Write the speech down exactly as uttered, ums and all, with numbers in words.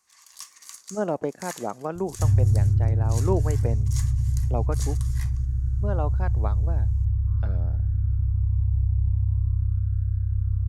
เมื่อเราไปคาดหวังว่าลูกต้องเป็นอย่างใจเราลูกไม่เป็นเราก็ทุกข์เมื่อเราคาดหวังว่าเอ่อ